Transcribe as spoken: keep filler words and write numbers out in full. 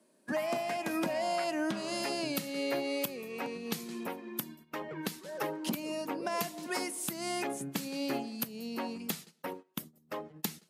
Red, red rain killed my three sixty.